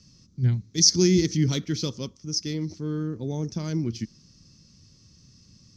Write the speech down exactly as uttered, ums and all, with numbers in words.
No. Basically, if you hyped yourself up for this game for a long time, which you